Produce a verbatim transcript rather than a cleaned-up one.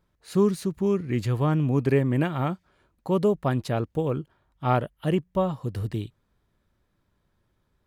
ᱥᱩᱨᱥᱩᱯᱩᱨ ᱨᱤᱡᱷᱟᱹᱣᱟᱱ ᱢᱩᱫᱽᱨᱮ ᱢᱮᱱᱟᱜᱼᱟ ᱠᱚᱫᱚᱯᱯᱟᱧᱪᱟᱞ ᱯᱳᱞ ᱟᱨ ᱟᱨᱤᱯᱯᱟᱨᱟ ᱦᱩᱫᱽᱦᱩᱫᱤ ᱾